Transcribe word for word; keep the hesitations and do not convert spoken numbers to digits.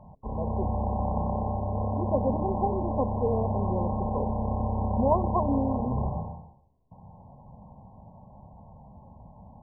Because it is important to set clear and realistic goals. More importantly,